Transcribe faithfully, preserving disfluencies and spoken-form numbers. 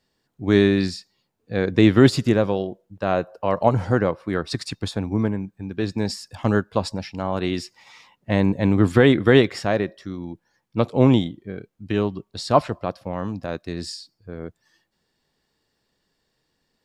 with uh, diversity level that are unheard of. We are sixty percent women in, in the business, one hundred plus nationalities. And, and we're very, very excited to not only uh, build a software platform that is uh,